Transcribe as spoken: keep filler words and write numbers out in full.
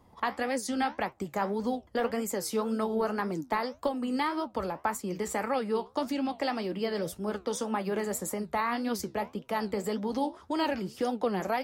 a través de una práctica vudú. La organización no gubernamental Combinado por la Paz y el Desarrollo confirmó que la mayoría de los muertos son mayores de sesenta años y practicantes del vudú, una religión con arraigo